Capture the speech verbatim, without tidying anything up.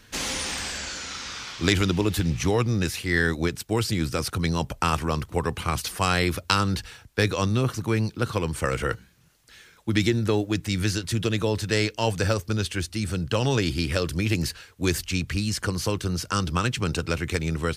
Later in the bulletin, Jordan is here with sports news. That's coming up at around quarter past five. And beg on nuch going le column ferreter. We begin, though, with the visit to Donegal today of the Health Minister, Stephen Donnelly. He held meetings with G Ps, consultants and management at Letterkenny University